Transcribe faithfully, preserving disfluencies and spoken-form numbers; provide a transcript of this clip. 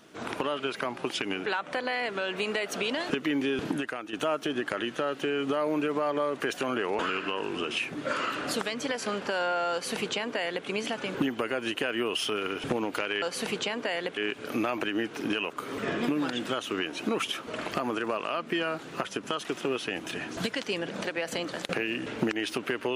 Curajele cam puține. Laptele îl vindeți bine? Depinde de cantitate, de calitate, dar undeva la peste un leu, un leu douăzeci. Subvențiile sunt uh, suficiente? Le primiți la timp? Din păcate, chiar eu sunt unul care uh, suficiente? Le... n-am primit deloc. Nu, nu mi-a intrat subvenții. Nu știu. Am întrebat la APIA, așteptați că trebuie să intre. De cât timp trebuia să intre? Păi, ministrul pe